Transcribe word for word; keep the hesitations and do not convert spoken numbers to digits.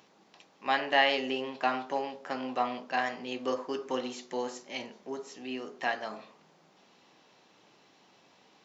Mandai Link, Kampong Kembangan Neighbourhood Police Post and Woodsville Tunnel.